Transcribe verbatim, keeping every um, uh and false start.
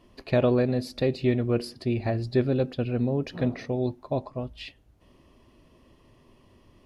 The Carolina State University has developed a remote control cockroach.